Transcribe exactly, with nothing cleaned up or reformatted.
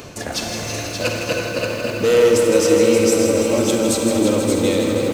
Destra, sinistra, oggi non si muovono più niente.